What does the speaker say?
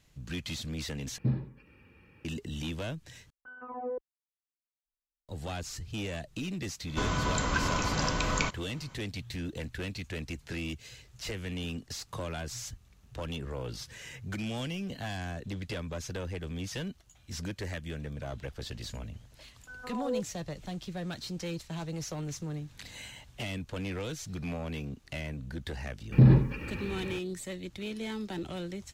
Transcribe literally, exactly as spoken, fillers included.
British mission in Liver was here in the studio twenty twenty-two and twenty twenty-three Chevening Scholars Pony Rose. Good morning, uh, Deputy Ambassador, Head of Mission. It's good to have you on the Mirror Breakfast this morning. Good morning, Sebet. Thank you very much indeed for having us on this morning. And Pony Rose, good morning and good to have you. Good morning, Sebet William and all this.